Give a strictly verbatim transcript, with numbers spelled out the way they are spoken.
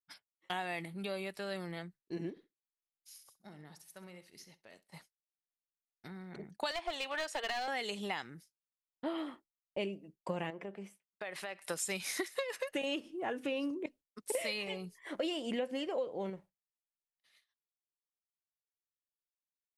A ver, yo, yo te doy una. Ujú. Bueno, esto está muy difícil, espérate. Mm, ¿Cuál es el libro sagrado del Islam? ¡Ah! El Corán creo que es. Perfecto, sí. Sí, al fin. Sí. Oye, ¿y lo has leído o, o no?